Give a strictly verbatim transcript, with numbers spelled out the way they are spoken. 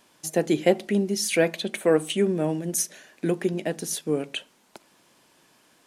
that he had been distracted for a few moments looking at the sword.